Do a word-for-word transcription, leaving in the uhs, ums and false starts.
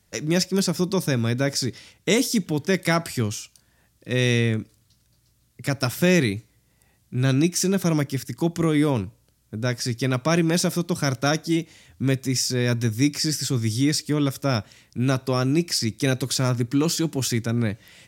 μιας και είμαι σε αυτό το θέμα, εντάξει, έχει ποτέ κάποιος ε, καταφέρει να ανοίξει ένα φαρμακευτικό προϊόν, εντάξει, και να πάρει μέσα αυτό το χαρτάκι με τις ε, αντεδείξεις, τις οδηγίες και όλα αυτά, να το ανοίξει και να το ξαναδιπλώσει όπως ήτανε?